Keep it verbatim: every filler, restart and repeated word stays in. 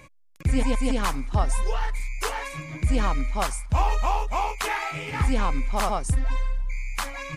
Sie, Sie, Sie haben Post. Sie haben Post. Sie haben Post.